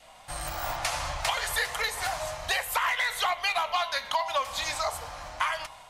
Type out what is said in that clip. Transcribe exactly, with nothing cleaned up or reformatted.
Oh, you see, Christians, the silence you have made about the coming of Jesus and